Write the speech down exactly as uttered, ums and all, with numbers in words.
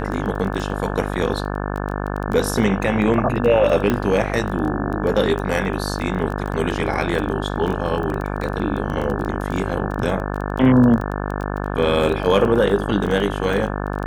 لي ما كنتش هفكر فيها اصلا. بس من كام يوم كده قابلت واحد وبدأ يقنعني بالصين والتكنولوجيا العالية اللي وصلوا لها والحاجات اللي هم موجودين فيها وبتاع. مم. فالحوار بدأ يدخل دماغي شوية،